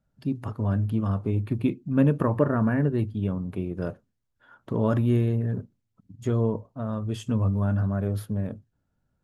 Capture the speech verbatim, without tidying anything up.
कि भगवान की वहाँ पे, क्योंकि मैंने प्रॉपर रामायण देखी है उनके इधर। तो और ये जो अ, विष्णु भगवान हमारे उसमें